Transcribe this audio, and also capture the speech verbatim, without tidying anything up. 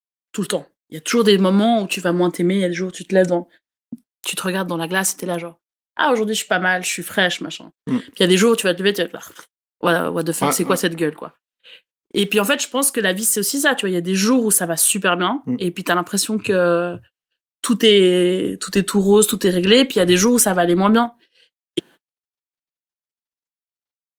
Tout le temps. Il y a toujours des moments où tu vas moins t'aimer, il y a des jours où tu te lèves dans tu te regardes dans la glace et tu es là genre: «Ah aujourd'hui je suis pas mal, je suis fraîche machin». Mmh. Puis il y a des jours où tu vas te lever, tu vas être là: «What what the fuck, ouais, c'est quoi ouais. cette gueule quoi?» Et puis en fait, je pense que la vie c'est aussi ça, tu vois? Il y a des jours où ça va super bien mmh. et puis tu as l'impression que tout est tout est tout rose, tout est réglé, puis il y a des jours où ça va aller moins bien.